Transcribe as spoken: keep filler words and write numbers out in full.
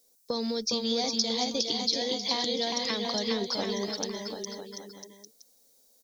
با مدیریت جهت ایجاد تغییرات همکاری می‌کنند.